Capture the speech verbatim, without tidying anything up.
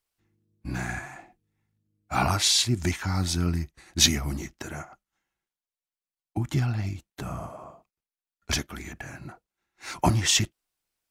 Ne, hlasy vycházely z jeho nitra. Udělej to, řekl jeden. Oni si